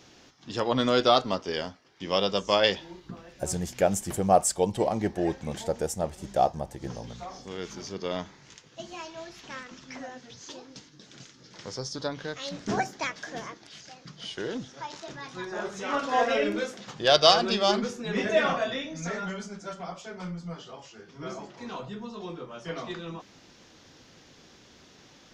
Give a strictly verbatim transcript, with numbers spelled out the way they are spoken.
Ich habe auch eine neue Dartmatte, ja. Die war da dabei. Also nicht ganz, die Firma hat Skonto angeboten und stattdessen habe ich die Dartmatte genommen. So, jetzt ist er da. Ich ein Osterkörbchen. Was hast du da, ein Körbchen? Ein Osterkörbchen. Schön. Ja, da an die Wand. Wir müssen ja Mitte oder links? Nee, wir müssen jetzt erstmal abstellen, dann müssen wir das aufstellen. Wir müssen, genau, hier muss er runter, weil sonst geht er nochmal.